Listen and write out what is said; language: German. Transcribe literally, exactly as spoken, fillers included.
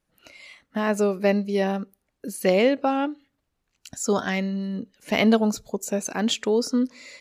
Also wenn wir selber so einen Veränderungsprozess anstoßen,